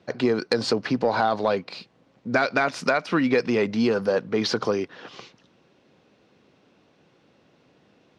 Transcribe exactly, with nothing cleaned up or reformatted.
give, and so people have like that. That's that's where you get the idea that basically